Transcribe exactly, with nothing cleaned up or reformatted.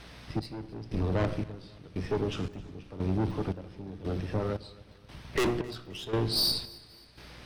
diecisiete, estilográficas, lapiceros, artículos para dibujo, redacciones automatizadas, Epes, Josés,